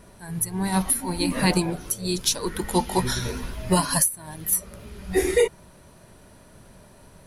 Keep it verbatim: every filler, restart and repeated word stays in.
basanzemo yapfuye, hari imiti yica udukoko bahasanze.